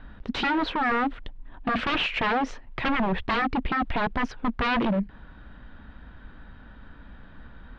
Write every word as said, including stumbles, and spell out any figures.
The tea was removed, and fresh trays, covered with dainty pea papers, were brought in.